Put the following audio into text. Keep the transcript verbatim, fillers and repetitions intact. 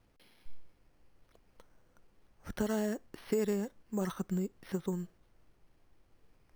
вторая серия бархатный сезон